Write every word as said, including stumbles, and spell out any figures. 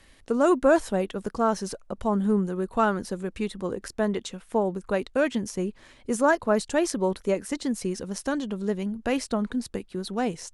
The low birth rate of the classes upon whom the requirements of reputable expenditure fall with great urgency is likewise traceable to the exigencies of a standard of living based on conspicuous waste.